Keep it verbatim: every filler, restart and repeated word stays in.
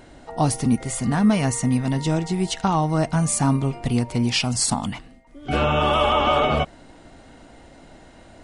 Ostanite sa nama, ja sam Ivana Đorđević, a ovo je ansambl Prijatelji šansone.